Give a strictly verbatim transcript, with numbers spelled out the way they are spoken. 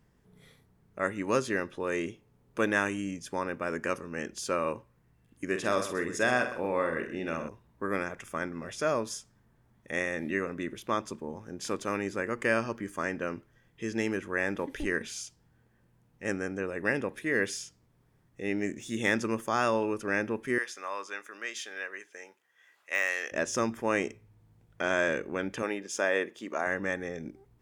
or he was your employee, but now he's wanted by the government. So either tell us where he's at, or, you know, we're going to have to find him ourselves, and you're going to be responsible. And so Tony's like, okay, I'll help you find him. His name is Randall Pierce. And then they're like, Randall Pierce? And he hands him a file with Randall Pierce and all his information and everything. And at some point, uh, when Tony decided to keep Iron Man in